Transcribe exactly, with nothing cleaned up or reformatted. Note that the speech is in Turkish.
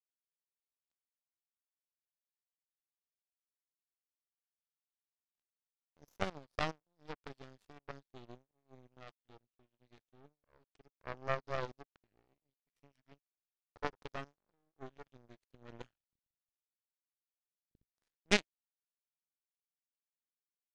Sen olsan yapacağın şeyi ben söyleyeyim. Ne yapıyorum sözünü getiriyorum. Oturup Allah'a dua edip üçüncü gün korkudan ölürdüm büyük ihtimalle. Bir